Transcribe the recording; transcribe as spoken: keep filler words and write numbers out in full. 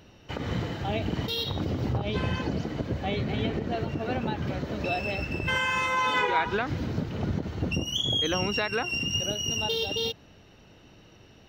અહીંયા ખબર મારે પ્રશ્ન છે આટલા એટલે હું છે આટલા પ્રશ્ન મારે